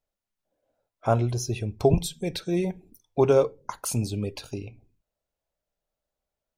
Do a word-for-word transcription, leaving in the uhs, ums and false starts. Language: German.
Handelt es sich um Punktsymmetrie oder Achsensymmetrie?